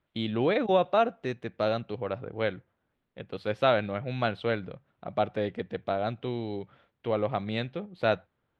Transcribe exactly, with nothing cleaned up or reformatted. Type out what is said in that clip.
Y luego, aparte, te pagan tus horas de vuelo. Entonces, ¿sabes? No es un mal sueldo. Aparte de que te pagan tu, tu alojamiento, o sea,